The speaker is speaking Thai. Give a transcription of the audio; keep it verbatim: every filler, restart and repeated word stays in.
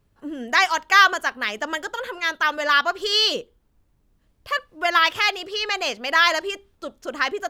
ได้ออสการ์มาจากไหนแต่มันก็ต้องทำงานตามเวลาป่ะพี่ถ้าเวลาแค่นี้พี่ manage ไม่ได้แล้วพี่สุดสุดท้ายพี่จะ